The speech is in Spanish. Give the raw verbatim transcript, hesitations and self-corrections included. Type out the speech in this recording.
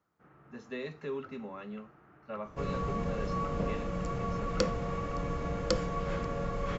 Desde este último año, trabajó en la comuna de San Miguel, en Santiago.